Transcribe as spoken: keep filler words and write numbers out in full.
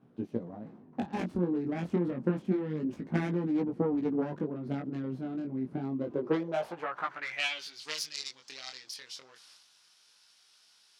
the show, right? Absolutely. Last year was our first year in Chicago. The year before we did Walk It when I was out in Arizona, and we found that the great message our company has is resonating with the audience here. So we're